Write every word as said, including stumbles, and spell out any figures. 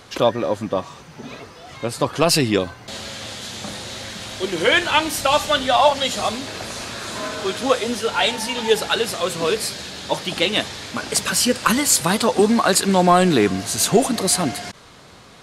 Stapel auf dem Dach. Das ist doch klasse hier. Und Höhenangst darf man hier auch nicht haben. Kulturinsel einsiedeln, hier ist alles aus Holz. Auch die Gänge. Es passiert alles weiter oben als im normalen Leben. Es ist hochinteressant.